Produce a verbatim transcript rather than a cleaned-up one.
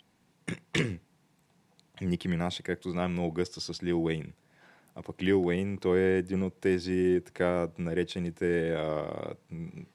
Ники Минаж, както знаем, много гъста с Лил Уейн. А пък Лил Уейн, той е един от тези така наречените а,